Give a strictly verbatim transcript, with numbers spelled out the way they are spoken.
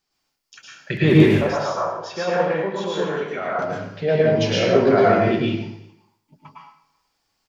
Ai piedi della strada si apre il pozzo verticale che adduce al locale di